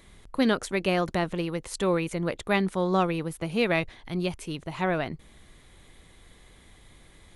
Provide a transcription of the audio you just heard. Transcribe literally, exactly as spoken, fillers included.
Quinnox regaled Beverly with stories in which Grenfell Lorry was the hero and Yetive the heroine.